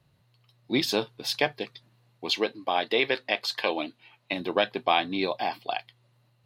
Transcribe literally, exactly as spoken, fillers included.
Lisa the Skeptic was written by David X. Cohen and directed by Neil Affleck.